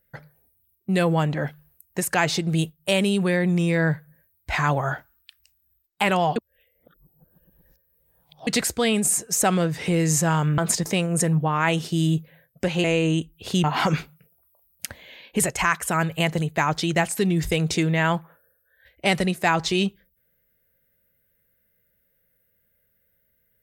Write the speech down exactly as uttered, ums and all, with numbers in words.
No wonder. This guy shouldn't be anywhere near power at all. Which explains some of his um, to things and why he behaved. He um, his attacks on Anthony Fauci. That's the new thing too now. Anthony Fauci